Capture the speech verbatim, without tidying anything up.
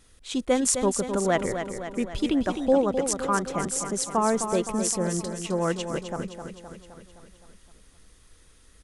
She then spoke of the letter, repeating the whole of its contents as far as they concerned George Wickham.